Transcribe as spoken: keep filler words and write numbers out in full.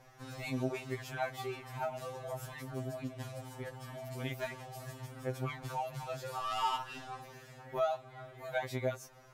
Being a weaker should actually have a little more flank with the weak here. What do you think? It's weird calling the legend. Ah! Well, we've actually got